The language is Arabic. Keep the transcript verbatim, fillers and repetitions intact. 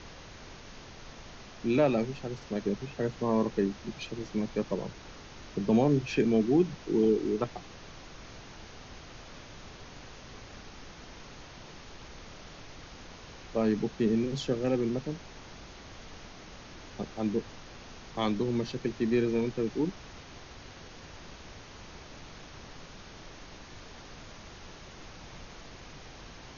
لا لا، مفيش حاجة اسمها كده، مفيش حاجة اسمها ورقية، مفيش حاجة اسمها كده طبعا. الضمان شيء موجود و- وده حق. طيب اوكي، الناس شغالة بالمكن، عنده عندهم مشاكل كبيرة زي ما انت بتقول.